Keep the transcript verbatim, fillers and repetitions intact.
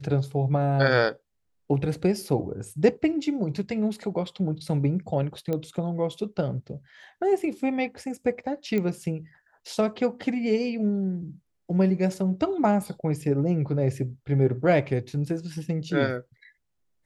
transformar É, outras pessoas. Depende muito. Tem uns que eu gosto muito, são bem icônicos, tem outros que eu não gosto tanto. Mas assim, foi meio que sem expectativa, assim. Só que eu criei um, uma ligação tão massa com esse elenco, né? Esse primeiro bracket. Não sei se você sentiu. é.